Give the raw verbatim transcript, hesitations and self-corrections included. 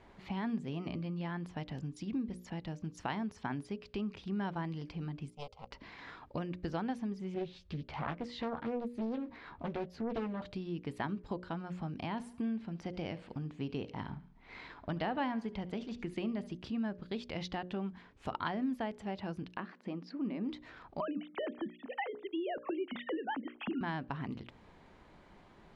Fernsehen in den Jahren zweitausendsieben bis zweitausendzweiundzwanzig den Klimawandel thematisiert hat. Und besonders haben sie sich die Tagesschau angesehen und dazu dann noch die Gesamtprogramme vom Ersten, vom Z D F und W D R. Und dabei haben sie tatsächlich gesehen, dass die Klimaberichterstattung vor allem seit zweitausendachtzehn zunimmt und dass es als eher politisch relevantes Thema behandelt wird.